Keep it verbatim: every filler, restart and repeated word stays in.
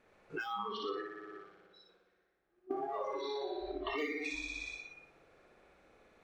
Now, complete.